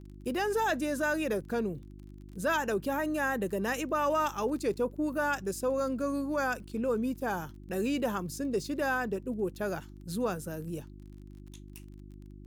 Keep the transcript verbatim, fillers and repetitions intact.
Idan za a je Zaria daga Kano, za a ɗauki hanya daga Na'ibawa a wuce ta Kuga da sauran garuruwa kilomita ɗari da hamsin da shida da ɗigo tara zuwa Zaria.